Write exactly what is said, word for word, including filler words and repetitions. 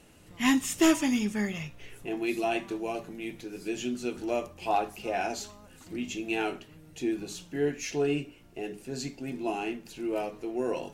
and Stephanie Verde. And we'd like to welcome you to the Visions of Love podcast, reaching out to the spiritually and physically blind throughout the world.